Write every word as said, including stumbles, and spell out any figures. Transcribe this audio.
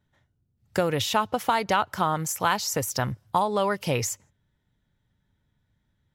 Go to shopify.com slash system, all lowercase.